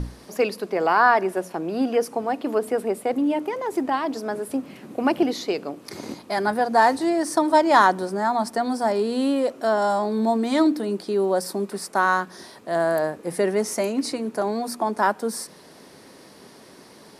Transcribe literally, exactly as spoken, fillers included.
Conselhos tutelares, as famílias, como é que vocês recebem, e até nas idades, mas assim, como é que eles chegam? É, na verdade, são variados, né? Nós temos aí uh, um momento em que o assunto está uh, efervescente, então os contatos